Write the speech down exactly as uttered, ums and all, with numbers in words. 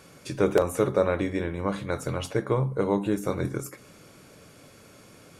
Unibertsitatean zertan ari diren imajinatzen hasteko, egokia izan daitezke.